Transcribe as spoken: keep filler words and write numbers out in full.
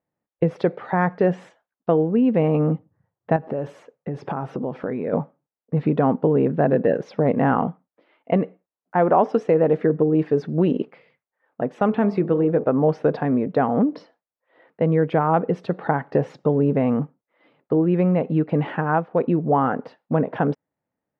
is to practice believing that this is possible for you if you don't believe that it is right now. And I would also say that if your belief is weak, like sometimes you believe it, but most of the time you don't, then your job is to practice believing, believing that you can have what you want when it comes